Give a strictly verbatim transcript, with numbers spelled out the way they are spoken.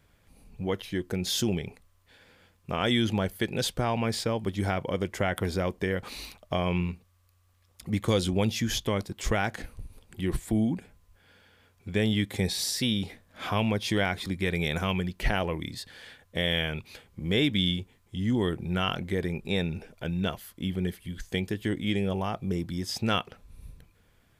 what you're consuming. Now, I use MyFitnessPal myself, but you have other trackers out there. Um, because once you start to track your food, then you can see how much you're actually getting in, how many calories, and maybe you are not getting in enough. Even if you think that you're eating a lot, maybe it's not.